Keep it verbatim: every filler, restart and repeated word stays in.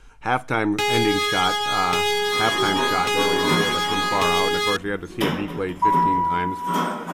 Halftime ending shot, uh, halftime shot, there we go, that's from far out. And of course, you had to see it replayed fifteen times.